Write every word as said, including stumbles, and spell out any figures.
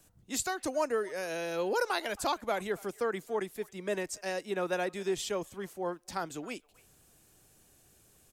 you start to wonder, uh, what am I going to talk about here for thirty, forty, fifty minutes, uh, you know, that I do this show three, four times a week?